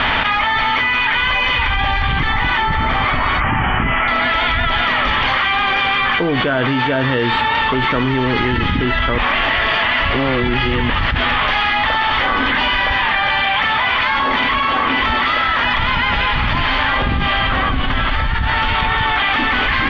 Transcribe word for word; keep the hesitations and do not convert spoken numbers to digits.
Oh god, he's got his. Please tell me he won't use it. Please tell me. Oh, he's in.